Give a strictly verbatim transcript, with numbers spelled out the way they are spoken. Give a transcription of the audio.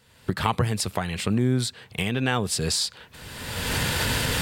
For comprehensive financial news and analysis,